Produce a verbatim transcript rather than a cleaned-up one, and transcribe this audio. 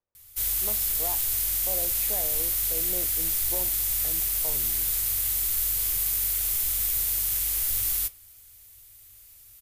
Muskrats follow trails they meet in swamps and ponds.